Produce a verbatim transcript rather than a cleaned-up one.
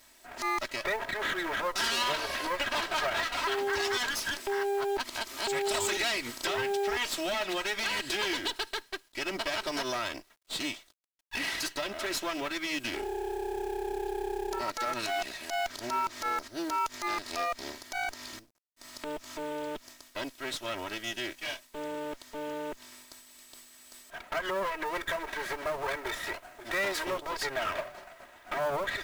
Okay. Thank you for your work and try. Toss again. Don't press one, whatever you do. Get him back on the line. Gee. Just don't press one, whatever you do. Oh, done it again. Don't press one, whatever you do. Hello and welcome to Zimbabwe Embassy. There is nobody now. Our